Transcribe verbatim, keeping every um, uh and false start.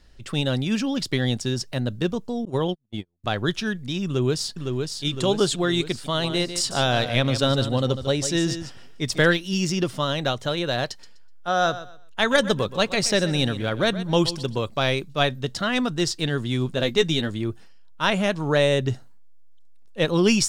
Between Unusual Experiences and the Biblical Worldview by Richard D. Lewis. Lewis. He Lewis, told us where Lewis, you could find it. it. Uh, uh, Amazon, Amazon is one of the places. places. It's very easy to find, I'll tell you that. Uh, I read the book. Like I said in the interview, I read most of the book. By by the time of this interview, that I did the interview, I had read at least